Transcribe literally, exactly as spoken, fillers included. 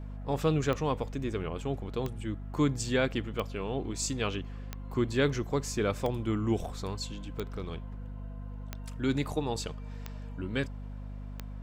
Enfin, nous cherchons à apporter des améliorations aux compétences du Kodiak et plus particulièrement aux synergies. Kodiak, je crois que c'est la forme de l'ours, hein, si je dis pas de conneries. Le nécromancien. Le maître